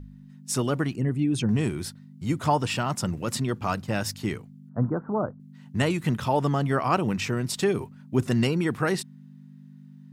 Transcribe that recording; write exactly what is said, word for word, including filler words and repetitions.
Celebrity interviews or news, you call the shots on what's in your podcast queue. And guess what? Now you can call them on your auto insurance too with the Name Your Price.